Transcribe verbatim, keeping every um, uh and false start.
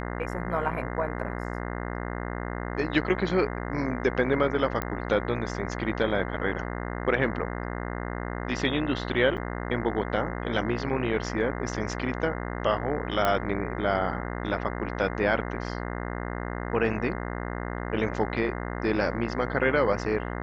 dices no las encuentras. Eh, Yo creo que eso mm, depende más de la facultad donde esté inscrita la carrera. Por ejemplo, diseño industrial en Bogotá, en la misma universidad, está inscrita bajo la, admin- la, la facultad de artes. Por ende, el enfoque de la misma carrera va a ser